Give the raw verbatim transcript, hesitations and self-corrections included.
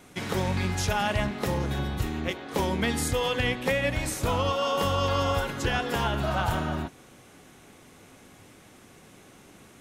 Ricominciare ancora è come il sole che risorge all'alba.